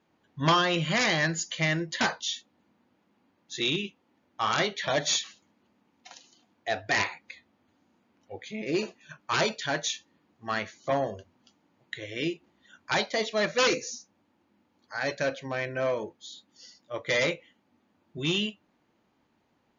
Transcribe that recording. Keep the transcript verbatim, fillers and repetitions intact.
My hands can touch. See, I touch a bag. Okay, I touch my phone. Okay, I touch my face. I touch my nose. Okay, we